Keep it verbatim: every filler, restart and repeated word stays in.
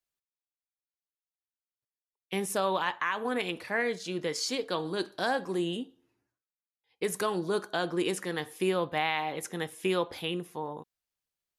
And so I, I want to encourage you that shit gonna look ugly. It's gonna look ugly. It's gonna feel bad. It's gonna feel painful.